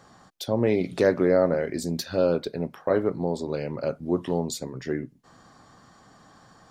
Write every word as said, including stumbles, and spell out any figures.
Tommy Gagliano is interred in a private mausoleum at Woodlawn Cemetery.